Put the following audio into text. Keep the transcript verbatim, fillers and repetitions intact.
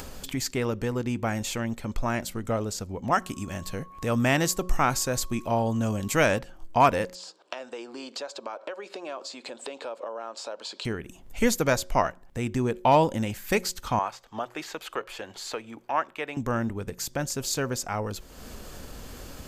Scalability by ensuring compliance regardless of what market you enter. They'll manage the process we all know and dread, audits, and they lead just about everything else you can think of around cybersecurity. Here's the best part. They do it all in a fixed cost monthly subscription, so you aren't getting burned with expensive service hours.